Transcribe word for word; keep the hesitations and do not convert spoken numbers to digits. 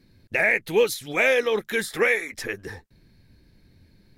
That was well orchestrated.